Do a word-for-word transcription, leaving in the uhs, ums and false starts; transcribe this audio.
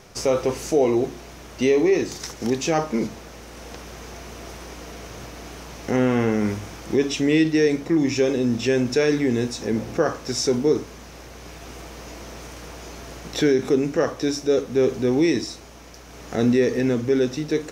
start to follow their ways, which happened. Um, which made their inclusion in Gentile units impracticable. So they couldn't practice the, the, the ways, and their inability to